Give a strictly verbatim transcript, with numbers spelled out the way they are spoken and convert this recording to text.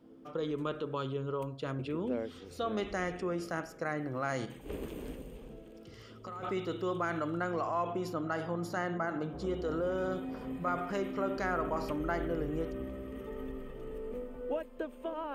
ប្រិយមិត្តរបស់យើងរងចាំយូរសូមមេត្តាជួយ Subscribe និង Like ក្រោយពីទទួលបានដំណឹងល្អពីសម្ដេចហ៊ុនសែនបានបញ្ជាទៅលើបាពេកផ្លូវការរបស់សម្ដេចនៅល្ងាច What the fuck